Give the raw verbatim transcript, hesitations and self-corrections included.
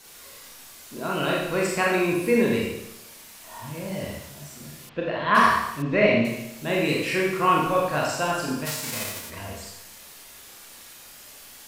I don't know, voice coming infinity. Oh, yeah. But ah, and then maybe a true crime podcast starts to investigate.